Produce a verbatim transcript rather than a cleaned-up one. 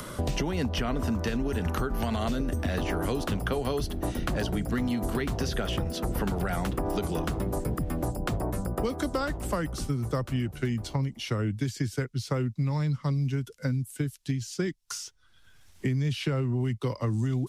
Join Jonathan Denwood and Kurt Von Ahnen as your host and co-host as we bring you great discussions from around the globe. Welcome back, folks, to the W P Tonic Show. This is episode nine hundred fifty-six. In this show, we've got a real